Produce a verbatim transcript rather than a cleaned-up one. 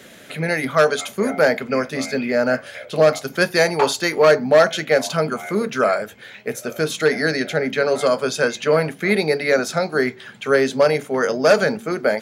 Community Harvest Food Bank of Northeast Indiana to launch the fifth annual statewide March Against Hunger food drive. It's the fifth straight year the Attorney General's office has joined Feeding Indiana's Hungry to raise money for eleven food banks.